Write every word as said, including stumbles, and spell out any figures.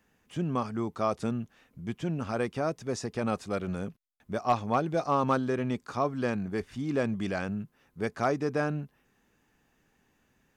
tüm mahlukatın bütün harekat ve sekenatlarını ve ahval ve amallerini kavlen ve fiilen bilen ve kaydeden